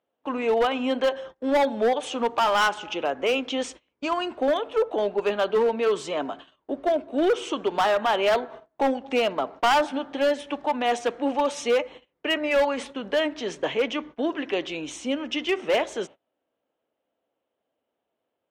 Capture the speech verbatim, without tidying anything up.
Incluiu ainda um almoço no Palácio Tiradentes e um encontro com o governador Romeu Zema. O concurso do Maio Amarelo, com o tema Paz no Trânsito Começa por Você, premiou estudantes da rede pública de ensino de diversas